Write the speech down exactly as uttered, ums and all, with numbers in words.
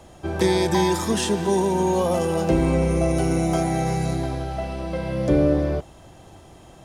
तेरी खुशबू आई।